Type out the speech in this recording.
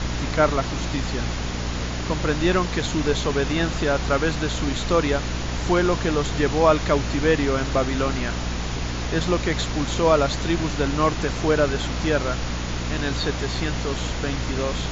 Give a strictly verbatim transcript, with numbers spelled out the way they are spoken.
practicar la justicia. Comprendieron que su desobediencia a través de su historia fue lo que los llevó al cautiverio en Babilonia. Es lo que expulsó a las tribus del norte fuera de su tierra en el setecientos veintidós.